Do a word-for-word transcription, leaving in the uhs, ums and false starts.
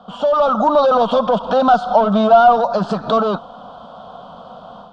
Solo algunos de los otros temas olvidados el sector